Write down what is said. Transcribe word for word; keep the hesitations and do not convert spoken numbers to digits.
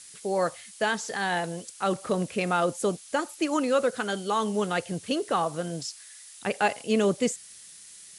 before that um, outcome came out. So that's the only other kind of long one I can think of. And I, I you know, this